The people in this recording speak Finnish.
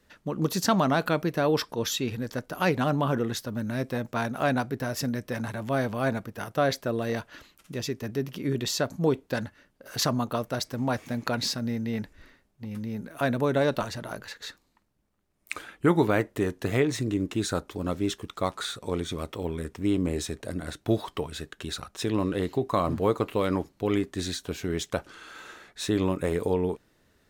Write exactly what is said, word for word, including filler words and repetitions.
Mutta mut sitten samaan aikaan pitää uskoa siihen, että, että aina on mahdollista mennä eteenpäin, aina pitää sen eteen nähdä vaivaa, aina pitää taistella ja, ja sitten tietenkin yhdessä muiden samankaltaisten maiden kanssa, niin, niin, niin, niin aina voidaan jotain saada aikaiseksi. Joku väitti, että Helsingin kisat vuonna tuhatyhdeksänsataaviisikymmentäkaksi olisivat olleet viimeiset N S-puhtoiset kisat. Silloin ei kukaan boikotoinut poliittisista syistä, silloin ei ollut